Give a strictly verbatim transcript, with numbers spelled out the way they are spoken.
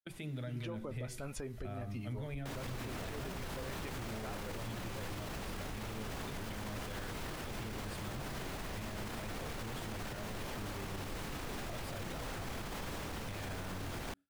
thing that I'm il gioco pick, è abbastanza impegnativo. Um, I'm going out to differenti